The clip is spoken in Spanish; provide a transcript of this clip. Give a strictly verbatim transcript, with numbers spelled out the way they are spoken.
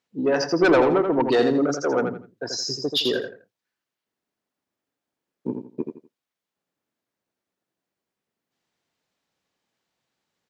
Y ya después de la uno, como que ya ninguna está buena. Esa sí está chida.